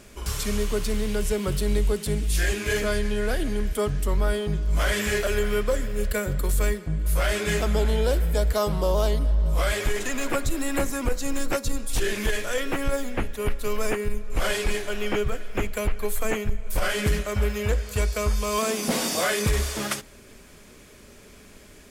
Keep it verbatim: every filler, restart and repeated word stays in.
Chini kwa chini nasema chini kwa chini Raini raini mtoto maini Alimebainika kofaini Amenilevya kama wine Chini kwa chini nasema chini kwa chini Raini raini mtoto maini Alimebainika kofaini Amenilevya kama wine